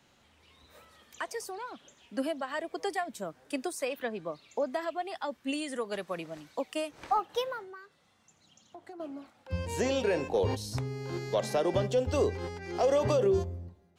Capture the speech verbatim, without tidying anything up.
अच्छा सुन दुहे बाहर को तो जाउछ किंतु सेफ रहिबो ओदा हबनी और प्लीज रोग रे पड़िबनी ओके ओके मम्मा ओके मम्मा जिल रेनकोट्स वर्षा रु बंचंतु और रोग रु